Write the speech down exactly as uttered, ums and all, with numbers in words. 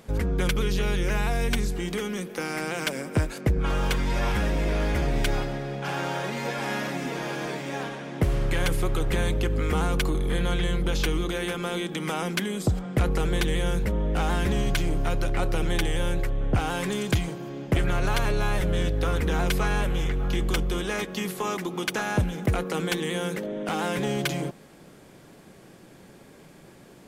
D'un peu joli à l'esprit de métal. Can't fuck or can't keep my cool. In a limb, best you get your married the man blues. At a million, I need you. At a, at a million, I need you. If not lie, lie, me thunder fire me. Kiko to like you for bugu time. At a million, I need you.